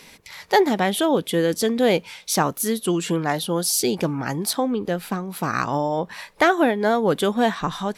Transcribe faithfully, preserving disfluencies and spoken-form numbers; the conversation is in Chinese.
但坦白说，我觉得针对小资族群来说是一个蛮聪明的方法哦。待会儿呢，我就会好好